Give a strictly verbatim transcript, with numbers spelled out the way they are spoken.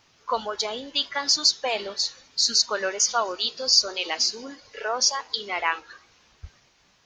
Como ya indican sus pelos, sus colores favoritos son el azul, rosa y naranja.